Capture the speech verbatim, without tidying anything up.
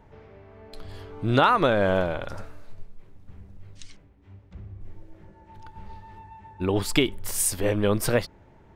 Name. Los geht's. Werden wir uns recht.